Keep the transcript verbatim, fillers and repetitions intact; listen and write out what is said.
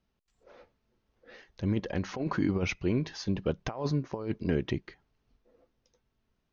Damit ein Funke überspringt, sind über tausend Volt nötig.